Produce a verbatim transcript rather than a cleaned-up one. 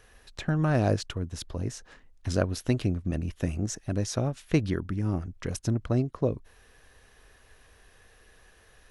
turned my eyes toward this place, as I was thinking of many things, and I saw a figure beyond, dressed in a plain cloak.